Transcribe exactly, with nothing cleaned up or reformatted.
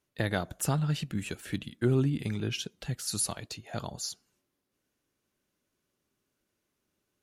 Er gab zahlreiche Bücher für die Early English Text Society heraus.